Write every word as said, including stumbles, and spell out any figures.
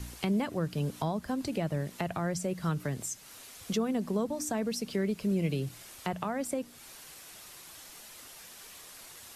and networking all come together at R S A Conference. Join a global cybersecurity community at R S A